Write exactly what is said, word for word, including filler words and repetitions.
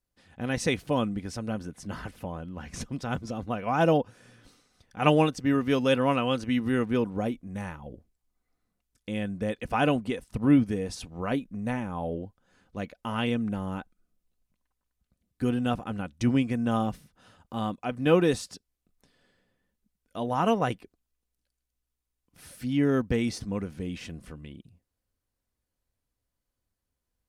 And I say fun because sometimes it's not fun. Like sometimes I'm like, oh, I don't I don't want it to be revealed later on. I want it to be revealed right now. And that if I don't get through this right now, like I am not good enough. I'm not doing enough. Um, I've noticed a lot of like fear-based motivation for me.